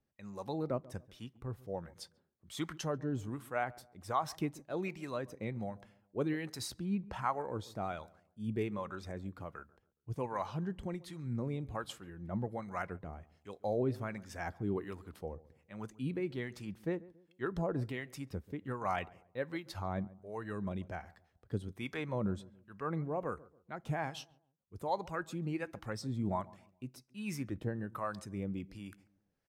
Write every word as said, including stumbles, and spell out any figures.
and level it up to peak performance. From superchargers, roof racks, exhaust kits, L E D lights, and more, whether you're into speed, power, or style, eBay Motors has you covered. With over one hundred twenty-two million parts for your number one ride or die, you'll always find exactly what you're looking for. And with eBay Guaranteed Fit, your part is guaranteed to fit your ride every time or your money back. Because with eBay Motors, you're burning rubber, not cash. With all the parts you need at the prices you want, it's easy to turn your car into the M V P